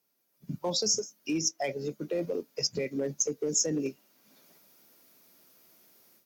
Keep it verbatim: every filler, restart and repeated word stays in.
Process each executable statement sequentially.